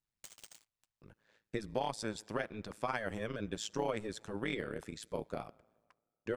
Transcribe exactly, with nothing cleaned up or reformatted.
His bosses threatened to fire him and destroy his career if he spoke up.